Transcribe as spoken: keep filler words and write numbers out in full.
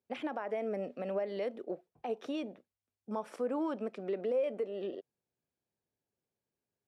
نحن بعدين من منولد، وأكيد مفروض مثل بالبلاد